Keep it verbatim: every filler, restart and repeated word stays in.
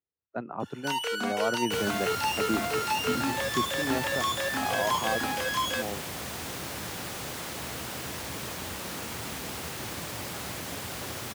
Sen hatırlıyor musun ya? Var mıydı senin de? Hadi çektim ya. Aa, abi.